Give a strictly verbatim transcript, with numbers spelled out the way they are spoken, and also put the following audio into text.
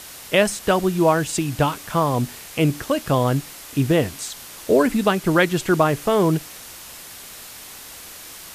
S W R C dot com and click on Events. Or if you'd like to register by phone,